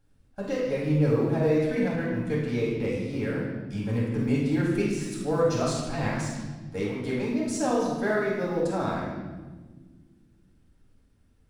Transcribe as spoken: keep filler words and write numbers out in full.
A day that you know had a three hundred fifty-eight day year, even if the mid-year feasts were just past, they were giving themselves very little time.